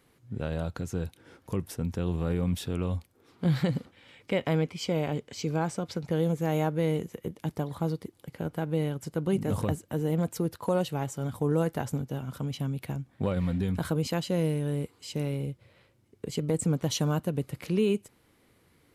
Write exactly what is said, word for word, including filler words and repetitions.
זה היה כזה כל פסנתר והיום שלו. כן, האמת היא ש-שבעה עשר פסנתרים זה היה, התערוכה הזאת קרתה בארצות הברית, אז הם מצאו את כל ה-שבע עשרה, אנחנו לא הטסנו את החמישה מכאן. וואי, מדהים. החמישה שבעצם אתה שמעת בתקליט,